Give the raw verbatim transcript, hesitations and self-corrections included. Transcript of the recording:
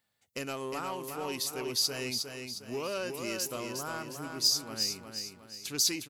In a loud voice they were saying, "Worthy is the Lamb who was slain to receive